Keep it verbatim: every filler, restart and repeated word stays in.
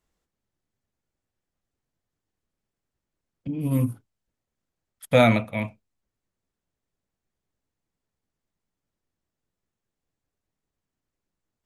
مم. فاهمك اه.